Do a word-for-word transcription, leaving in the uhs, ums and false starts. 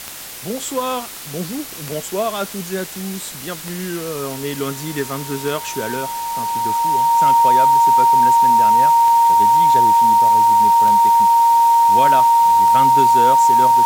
Bonsoir, bonjour, bonsoir à toutes et à tous, bienvenue, euh, on est lundi, il est vingt-deux heures, je suis à l'heure, c'est un truc de fou, hein. C'est incroyable, c'est pas comme la semaine dernière, j'avais dit que j'avais fini par résoudre mes problèmes techniques. Voilà, il est vingt-deux heures, c'est l'heure de